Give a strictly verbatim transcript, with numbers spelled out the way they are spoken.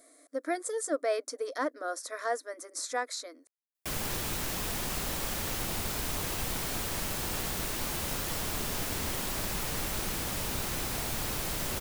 The princess obeyed to the utmost her husband's instructions.